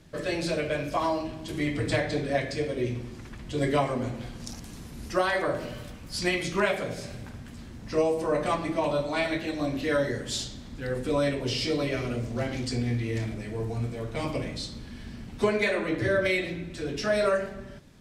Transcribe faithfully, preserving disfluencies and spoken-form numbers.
Things that have been found to be protected activity to the government. Driver, his name's Griffith, drove for a company called Atlantic Inland Carriers. They're affiliated with Shilley out of Remington, Indiana. They were one of their companies. Couldn't get a repair made to the trailer.